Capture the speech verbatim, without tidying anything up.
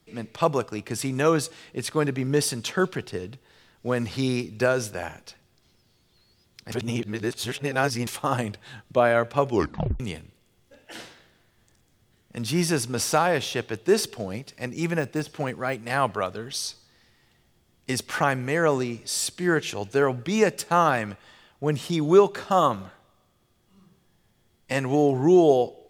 statement publicly because he knows it's going to be misinterpreted when he does that. But it's certainly not defined by our public opinion. And Jesus' messiahship at this point, and even at this point right now, brothers, is primarily spiritual. There will be a time when he will come and will rule